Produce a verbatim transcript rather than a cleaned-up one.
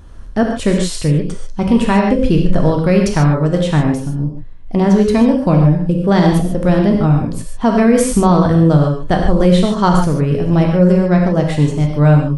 Up Church Street, I contrived to peep at the old grey tower where the chimes hung, and as we turned the corner, a glance at the Brandon Arms. How very small and low that palatial hostelry of my earlier recollections had grown.